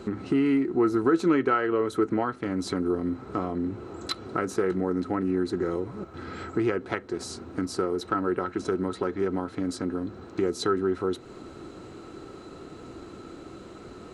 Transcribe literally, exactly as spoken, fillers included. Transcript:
He was originally diagnosed with Marfan syndrome, um, I'd say more than twenty years ago. He had pectus, and so his primary doctor said most likely he had Marfan syndrome. He had surgery for his